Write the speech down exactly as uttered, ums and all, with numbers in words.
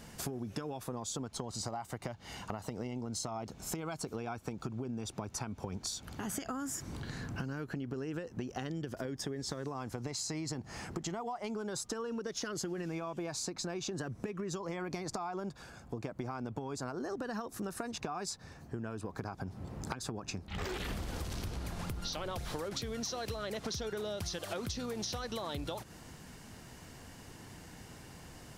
before we go off on our summer tour to South Africa, and I think the England side, theoretically, I think could win this by ten points. That's it, Oz. I know, can you believe it? The end of O two Inside Line for this season. But you know what? England are still in with a chance of winning the R B S Six Nations. A big result here against Ireland. We'll get behind the boys and a little bit of help from the French guys. Who knows what could happen? Thanks for watching. Sign up for O two Inside Line episode alerts at O two inside line dot com.